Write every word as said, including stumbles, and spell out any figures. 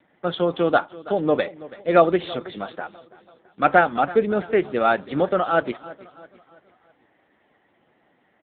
の象徴だと述べ、笑顔で試食しました。また、祭りのステージでは地元のアーティスト、